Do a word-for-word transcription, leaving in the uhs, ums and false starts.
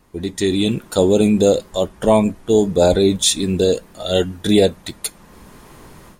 Mediterranean, covering the Otranto Barrage in the Adriatic.